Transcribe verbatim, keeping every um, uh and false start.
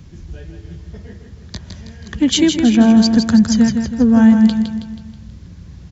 включи пожалуйста концерт ваенги.